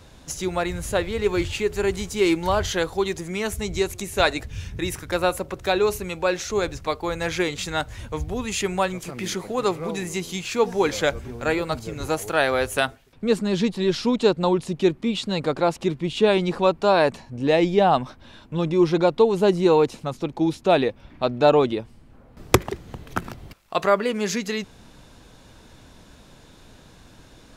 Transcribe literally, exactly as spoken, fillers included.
У Марины Савельевой четверо детей. Младшая ходит в местный детский садик. Риск оказаться под колесами большой, обеспокоенная женщина. В будущем маленьких пешеходов будет здесь еще больше. Район активно застраивается. Местные жители шутят, на улице Кирпичной как раз кирпича и не хватает для ям. Многие уже готовы заделывать, настолько устали от дороги. О проблеме жителей